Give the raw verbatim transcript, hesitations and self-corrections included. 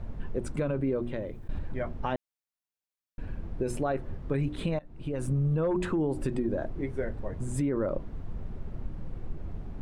It's gonna be okay. Yeah. I this life, but he can't. He has no tools to do that. Exactly. Zero.